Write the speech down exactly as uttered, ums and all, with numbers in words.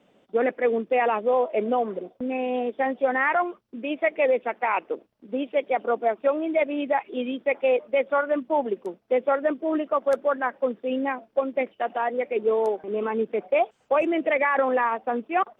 Yo le pregunté a las dos el nombre. Me sancionaron, dice que desacato, dice que apropiación indebida y dice que desorden público. Desorden público fue por las consignas contestatarias que yo me manifesté. Hoy me entregaron la sanción